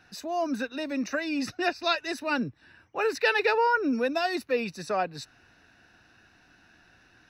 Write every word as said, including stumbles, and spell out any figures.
Swarms that live in trees just like this one. What is going to go on when those bees decide to...